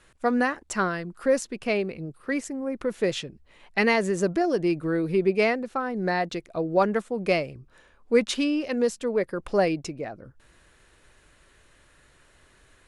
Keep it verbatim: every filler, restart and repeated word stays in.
From that time, Chris became increasingly proficient, and as his ability grew, he began to find Magic a wonderful game, which he and Mister Wicker played together.